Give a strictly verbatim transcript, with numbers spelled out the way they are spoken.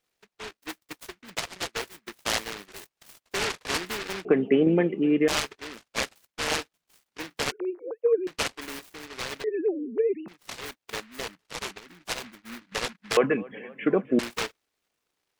Containment areas burden should a